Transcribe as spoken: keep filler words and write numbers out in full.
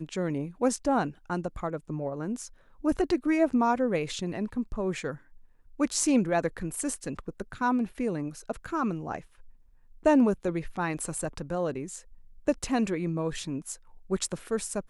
journey was done on the part of the Morlands with a degree of moderation and composure, which seemed rather consistent with the common feelings of common life than with the refined susceptibilities, the tender emotions which the first separation